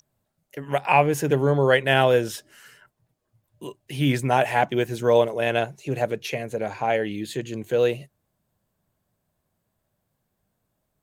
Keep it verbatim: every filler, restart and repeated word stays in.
obviously the rumor right now is he's not happy with his role in Atlanta. He would have a chance at a higher usage in Philly.